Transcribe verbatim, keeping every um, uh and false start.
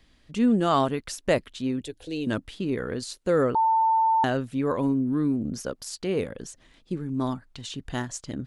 Do not expect you to clean up here as thoroughly as you have your own rooms upstairs," he remarked as she passed him.